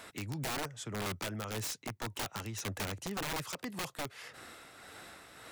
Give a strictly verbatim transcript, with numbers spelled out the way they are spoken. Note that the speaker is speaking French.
et Google, selon le palmarès Epocha Harris Interactive. Alors on est frappé de voir que